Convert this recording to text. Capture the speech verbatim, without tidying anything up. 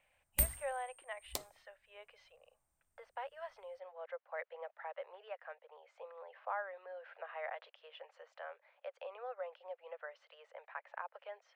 Here's Carolina Connections' Sophia Cassini. Despite U S News and World Report being a private media company seemingly far removed from the higher education system, its annual ranking of universities impacts applicants,